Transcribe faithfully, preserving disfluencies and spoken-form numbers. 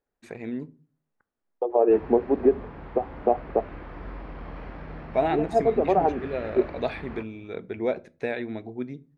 فاهمني؟ برافو عليك، مظبوط جدا. صح صح صح. فانا عن هي الحياه نفسي ما بس عنديش عباره عن، مشكله اضحي بال... بالوقت بتاعي ومجهودي